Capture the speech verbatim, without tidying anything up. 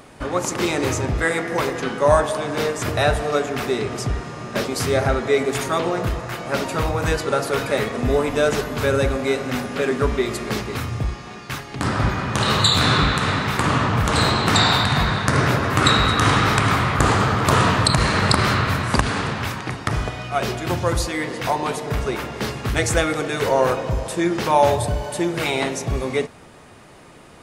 Once again, it's very important that your guards do this as well as your bigs. As you see, I have a big that's troubling. I'm having trouble with this, but that's okay. The more he does it, the better they're going to get, and the better your bigs are going to get. Alright, the Dribble Pro series is almost complete. Next thing we're going to do are two balls, two hands, and we're going to get